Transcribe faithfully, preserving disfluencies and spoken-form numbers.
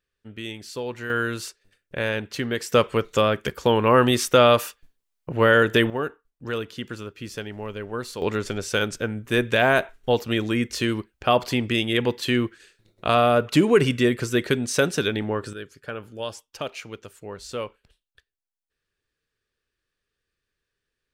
being soldiers and too mixed up with uh, like the clone army stuff, where they weren't really keepers of the peace anymore. They were soldiers in a sense. And did that ultimately lead to Palpatine being able to uh, do what he did because they couldn't sense it anymore because they've kind of lost touch with the Force? So